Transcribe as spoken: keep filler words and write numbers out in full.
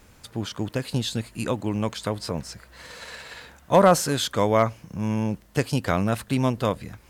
zespół szkół technicznych i ogólnokształcących oraz Szkoła Technikalna w Klimontowie.